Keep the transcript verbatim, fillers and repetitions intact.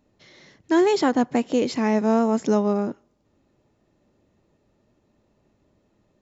knowledge of the package however was lower